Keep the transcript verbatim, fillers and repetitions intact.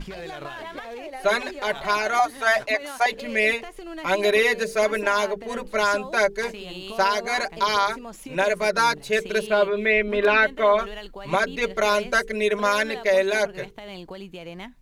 सन अठारह सौ इकसठ में अंग्रेज सब नागपुर प्रांतक सागर आ नर्मदा क्षेत्र सब में मिला क मध्य प्रांतक निर्माण कयलक।